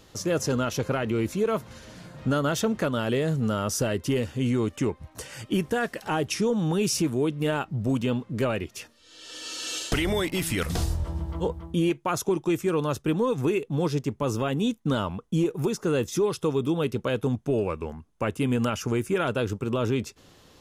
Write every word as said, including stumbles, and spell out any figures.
Трансляция наших радиоэфиров на нашем канале на сайте YouTube. Итак, о чем мы сегодня будем говорить? Прямой эфир. Ну, и поскольку эфир у нас прямой, вы можете позвонить нам и высказать все, что вы думаете по этому поводу, по теме нашего эфира, а также предложить